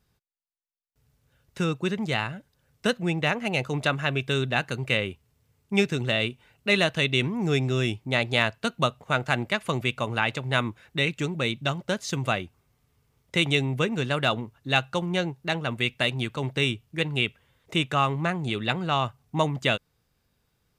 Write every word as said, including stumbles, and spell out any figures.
Thưa quý thính giả, Tết Nguyên đán hai không hai tư đã cận kề. Như thường lệ, đây là thời điểm người người, nhà nhà tất bật hoàn thành các phần việc còn lại trong năm để chuẩn bị đón Tết sum vầy. Thế nhưng với người lao động là công nhân đang làm việc tại nhiều công ty, doanh nghiệp thì còn mang nhiều lắng lo, mong chờ.